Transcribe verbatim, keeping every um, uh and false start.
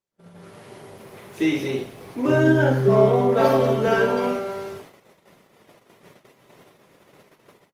สี่สี่เมื่อของเรานั้น